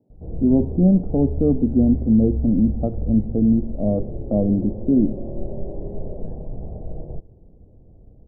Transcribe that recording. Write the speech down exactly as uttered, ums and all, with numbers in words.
European culture began to make an impact on Chinese art starting this period.